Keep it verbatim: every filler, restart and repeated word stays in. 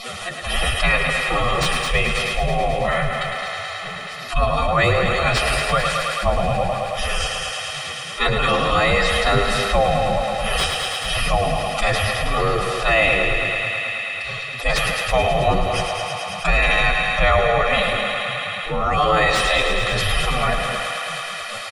It moves me forward. Following as quick thought. Analyzed and thought. Thought is one thing. This thought, their building, rising to summit.